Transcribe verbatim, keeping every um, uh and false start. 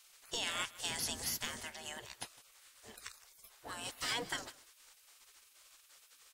Here using standard unit. When you find them